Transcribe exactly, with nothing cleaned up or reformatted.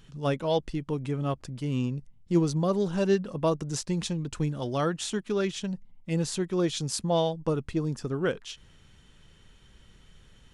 like all people given up to gain, he was muddle-headed about the distinction between a large circulation and a circulation small but appealing to the rich.